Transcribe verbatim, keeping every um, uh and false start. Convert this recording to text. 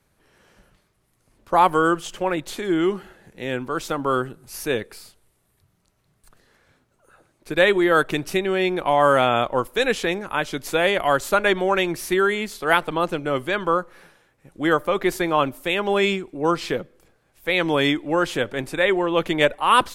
Proverbs twenty-two and verse number six. Today we are continuing our, uh, or finishing, I should say, our Sunday morning series throughout the month of November. We are focusing on family worship. Family worship. And today we're looking at obstacles.